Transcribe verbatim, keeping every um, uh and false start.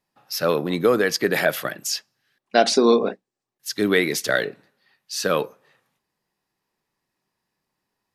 So when you go there, it's good to have friends. Absolutely. It's a good way to get started. So